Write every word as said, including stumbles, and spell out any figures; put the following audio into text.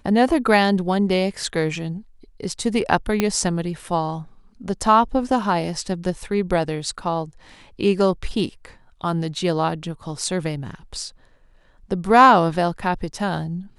Another grand one-day excursion is to the Upper Yosemite Fall, the top of the highest of the Three Brothers called Eagle Peak on the Geological Survey maps. The brow of El Capitan,